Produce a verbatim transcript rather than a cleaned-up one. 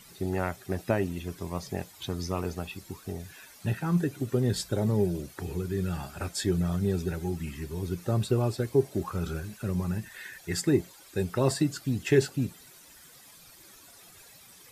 tím nějak netají, že to vlastně převzali z naší kuchyně. Nechám teď úplně stranou pohledy na racionální a zdravou výživu. Zeptám se vás jako kuchaře, Romane, jestli ten klasický český